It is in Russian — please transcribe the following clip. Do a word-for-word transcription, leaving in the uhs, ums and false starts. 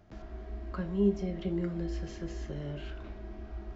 комедия времен ссср